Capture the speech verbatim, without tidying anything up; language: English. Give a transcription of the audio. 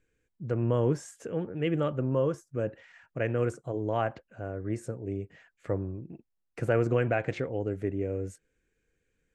the most, maybe not the most, but what I noticed a lot uh, recently from, because I was going back at your older videos,